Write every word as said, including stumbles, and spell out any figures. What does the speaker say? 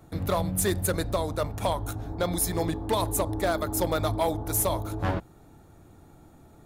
Im Tram sitzen mit all dem Pack, dann muss ich noch meinen Platz abgeben wegen so einem alten Sack.